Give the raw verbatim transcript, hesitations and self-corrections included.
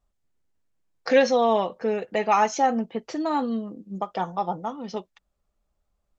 그래서 그 내가 아시아는 베트남밖에 안 가봤나? 그래서